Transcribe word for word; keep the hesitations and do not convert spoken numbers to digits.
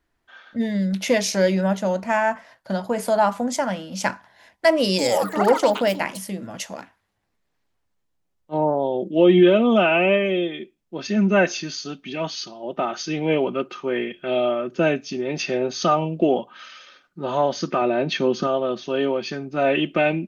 嗯，确实，羽毛球它可能会受到风向的影响。那你多久会打一次羽毛球啊？哦，我原来，我现在其实比较少打，是因为我的腿，呃，在几年前伤过，然后是打篮球伤的，所以我现在一般